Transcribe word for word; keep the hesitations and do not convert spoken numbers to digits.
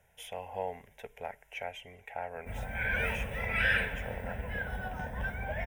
also home to black Chasm Caverns, a nation of natural animals.